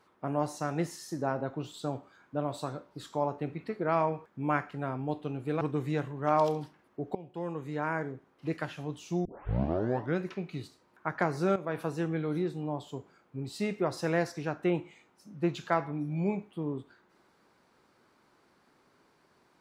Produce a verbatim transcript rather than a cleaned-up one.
a nossa necessidade da construção da nossa escola a tempo integral, máquina motonovela, rodovia rural, o contorno viário de Caxambu do Sul, uma grande conquista. A Casan vai fazer melhorias no nosso município, a Celesc já tem dedicado muito